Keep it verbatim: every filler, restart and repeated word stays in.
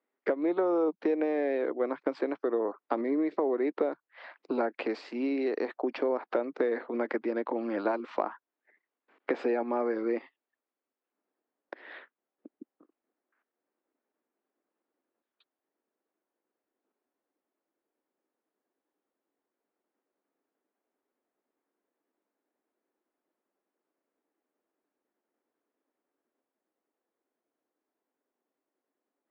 Camilo tiene buenas canciones, pero a mí mi favorita, la que sí escucho bastante, es una que tiene con el Alfa, que se llama Bebé.